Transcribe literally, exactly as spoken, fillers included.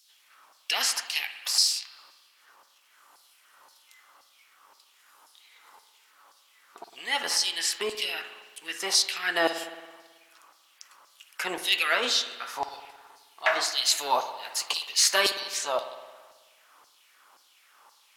Dust caps. Never seen a speaker with this kind of configuration before. Obviously it's for uh, to keep it stable, so